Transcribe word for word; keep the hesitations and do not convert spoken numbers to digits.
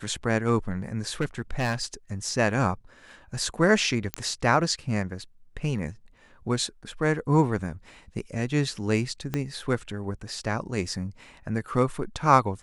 was spread open, and the Swifter passed and set up, a square sheet of the stoutest canvas, painted, was spread over them, the edges laced to the Swifter with the stout lacing, and the crowfoot toggled